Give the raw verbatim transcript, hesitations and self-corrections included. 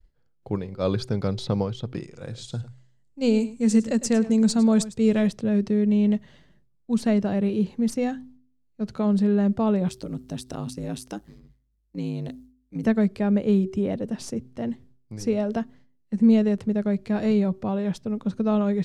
kuninkaallisten kanssa samoissa piireissä. Niin, ja sitten että sieltä niinku samoista piireistä löytyy niin useita eri ihmisiä, jotka on silleen paljastunut tästä asiasta, niin mitä kaikkea me ei tiedetä sitten niin sieltä. Että mieti, että mitä kaikkea ei ole paljastunut, koska tämä on oikeasti